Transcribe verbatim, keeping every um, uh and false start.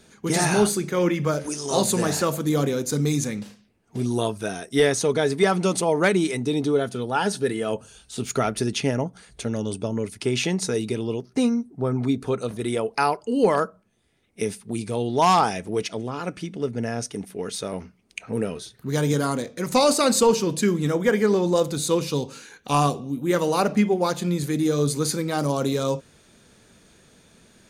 which yeah. is mostly Cody, but also that. myself with the audio. It's amazing. We love that. Yeah, so guys, if you haven't done so already and didn't do it after the last video, subscribe to the channel, turn on those bell notifications so that you get a little ding when we put a video out or if we go live, which a lot of people have been asking for, so who knows? We got to get on it. And follow us on social, too. You know, we got to get a little love to social. Uh, we have a lot of people watching these videos, listening on audio.